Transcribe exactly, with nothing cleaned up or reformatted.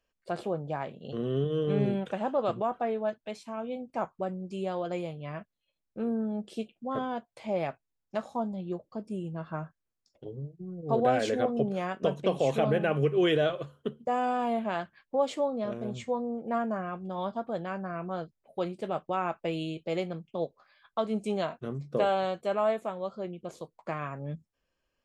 ซะส่วนใหญ่อือืมแต่ถ้าเกิดแบบว่าไปวันไปเช้าเย็นกลับวันเดียวอะไรอย่างเงี้ยอืมคิดว่าครับแถบนครนายกก็ดีนะคะโอ้เพราะได้ว่าช่เลยครับผมวงเนี้ยมันเป็ต้องต้องขอนช่วง คำแนะนำคุณอุ้ยแล้ว ได้ค่ะเพราะว่าช่วงเนี้ ยเป็นช่วอ่างหน้าน้ำเนาะถ้าเปิดหน้าน้ำอ่ะควรที่จะแบบว่าไปไปเล่นน้ำตกเอาจริงๆอ่ะจะน้ำตกจะเล่าให้ฟังว่าเคยมีประสบการณ์